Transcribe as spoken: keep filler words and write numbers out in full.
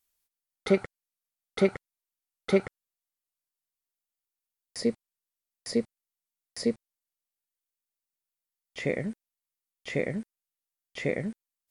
tick, tick, tick, sip, sip, sip, chair, chair, chair.